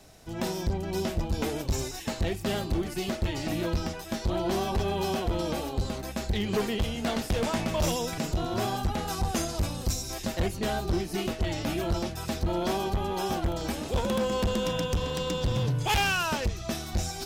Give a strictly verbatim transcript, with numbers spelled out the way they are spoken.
Oh, oh, oh, oh, és minha luz interior. Oh, oh, oh, ilumina o seu amor. Oh, oh, oh, és minha luz interior. Oh, oh, oh, oh.